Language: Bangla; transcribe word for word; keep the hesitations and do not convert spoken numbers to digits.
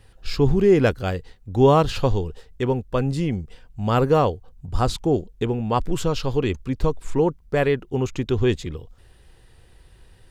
শহুরে এলাকায়, গোয়ার শহর এবং পঞ্জিম, মারগাও, ভাস্কো এবং মাপুসা শহরে পৃথক ফ্লোট প্যারেড অনুষ্ঠিত হয়েছিল।